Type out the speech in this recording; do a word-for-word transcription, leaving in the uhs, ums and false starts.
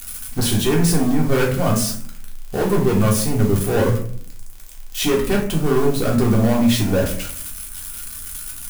Mister Jamieson knew her at once, although he had not seen her before. She had kept to her rooms until the morning she left.